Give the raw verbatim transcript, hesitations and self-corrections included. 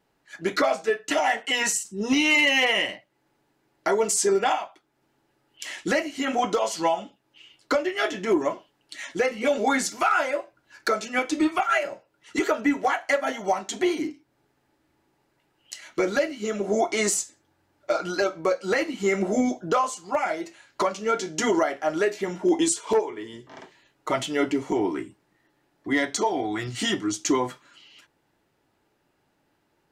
because the time is near. I won't seal it up. Let him who does wrong continue to do wrong. Let him who is vile continue to be vile. You can be whatever you want to be. But let him who is uh, but let him who does right continue to do right, and let him who is holy continue to holy. We are told in Hebrews twelve